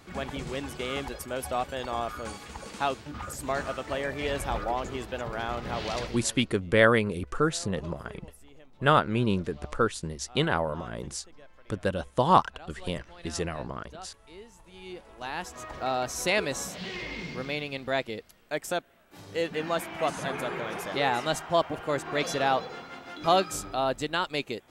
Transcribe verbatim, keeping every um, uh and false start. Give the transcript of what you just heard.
when he wins games, it's most often off of how smart of a player he is, how long he's been around, how well he We speak of bearing a person in mind, not meaning that the person is in our minds, but that a thought of him is in our minds. Is the last uh, Samus remaining in bracket. Except it, unless Plup ends up going Samus. Yeah, unless Plup, of course, breaks it out. Hugs uh, did not make it